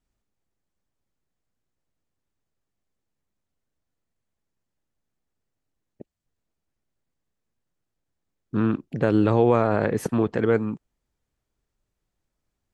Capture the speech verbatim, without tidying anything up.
مم، ده اللي هو اسمه تقريبا